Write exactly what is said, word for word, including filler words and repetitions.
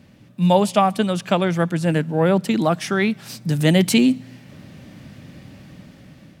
Most often, those colors represented royalty, luxury, divinity.